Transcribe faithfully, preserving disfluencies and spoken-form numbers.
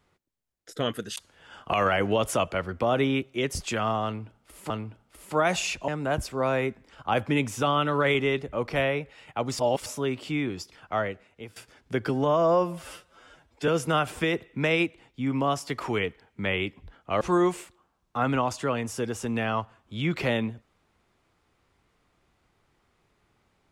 It's time for the. Sh- All right, what's up, everybody? It's John. Fun, fresh. Um, that's right. I've been exonerated. Okay, I was falsely accused. All right, if the glove does not fit, mate, you must acquit, mate. Our proof. I'm an Australian citizen now. You can.